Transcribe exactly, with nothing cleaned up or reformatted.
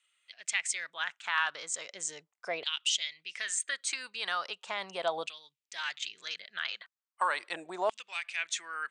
a taxi or a black cab is a is a great option because the tube, you know, it can get a little dodgy late at night. All right, and we love the black cab tour